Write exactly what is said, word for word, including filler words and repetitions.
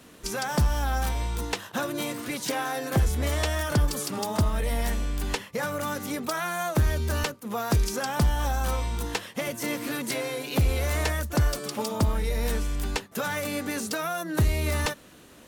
А в них печаль размером с море. Я в рот ебал этот вокзал, этих людей и этот поезд. Твои бездонные